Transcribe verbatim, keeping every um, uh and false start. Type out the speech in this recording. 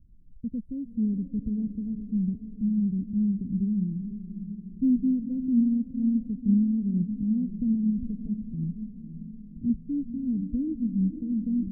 was associated with the recollection of that fond and elegant being, whom he had recognized once as the model of all feminine perfection, and who had been to him so gentle.